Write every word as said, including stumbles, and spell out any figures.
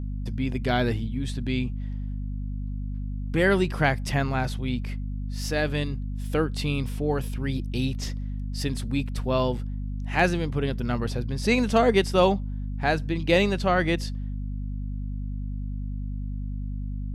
to be the guy that he used to be. Barely cracked ten last week. seven, thirteen, four, three, eight since week twelve. Hasn't been putting up the numbers. Has been seeing the targets, though. Has been getting the targets.